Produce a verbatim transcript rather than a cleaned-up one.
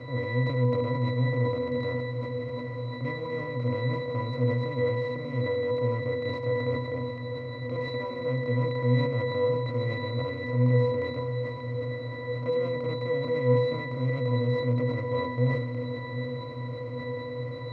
메이드를 따라 미국으로 갑니다. 미국에 온 그는 광산에서 열심히 일하며 돈을 벌기 시작하고 또 시간이 날 때면 교회에 나가 교회를 많이 섬겼습니다. 하지만 그렇게 오래 열심히 교회를 다녔음에도 불구하고